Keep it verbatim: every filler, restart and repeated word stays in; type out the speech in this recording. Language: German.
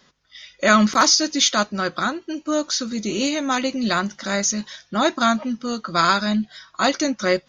Er umfasste die Stadt Neubrandenburg sowie die ehemaligen Landkreise Neubrandenburg, Waren, Altentrep